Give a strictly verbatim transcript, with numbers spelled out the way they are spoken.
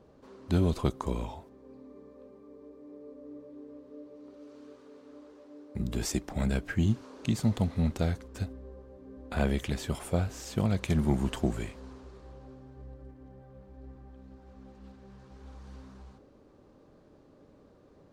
de votre corps, de ces points d'appui qui sont en contact avec la surface sur laquelle vous vous trouvez.